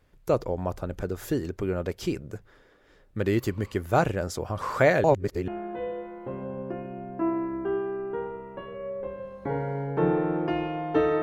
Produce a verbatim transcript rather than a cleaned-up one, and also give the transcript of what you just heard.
om att han är pedofil på grund av The Kid. Men det är ju typ mycket värre än så. Han stjäl av till.